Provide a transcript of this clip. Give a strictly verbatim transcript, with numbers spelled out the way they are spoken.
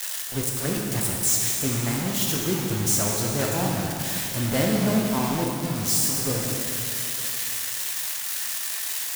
With great efforts, they managed to rid themselves of their armor, and then went on at once to live.